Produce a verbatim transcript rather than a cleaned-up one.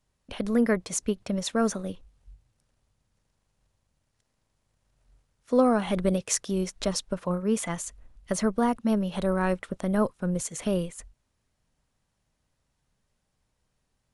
had lingered to speak to Miss Rosalie. Flora had been excused just before recess, as her black mammy had arrived with a note from Missus Hayes.